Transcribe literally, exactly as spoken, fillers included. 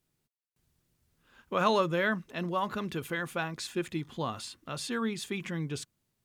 Well, hello there, and welcome to Fairfax fifty plus, a series featuring discussion